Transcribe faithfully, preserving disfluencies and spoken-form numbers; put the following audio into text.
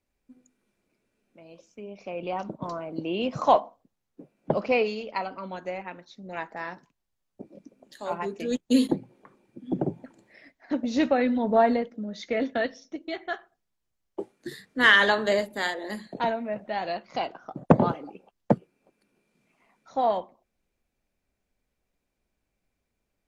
مرسی، خیلی هم عالی. خب اوکی، الان آماده، همه چی مرتب؟ همیشه با این موبایلت مشکل داشتی؟ نه الان بهتره. الان بهتره، خیلی خوب، عالی. خب